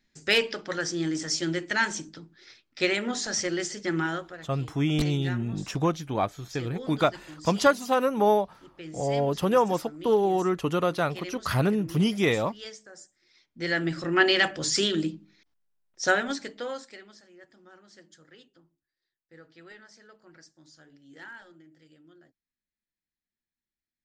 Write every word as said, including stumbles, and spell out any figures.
respeto por la señalización de tránsito. Queremos hacerle este llamado para 전 부인 주거지도 압수수색을 했고, 그러니까 검찰 수사는 뭐 어, 전혀 뭐 속도를 조절하지 않고 쭉 가는 분위기예요. De la mejor manera posible. Sabemos que todos queremos salir a tomarnos el chorrito, pero qué bueno hacerlo con responsabilidad, donde entreguemos la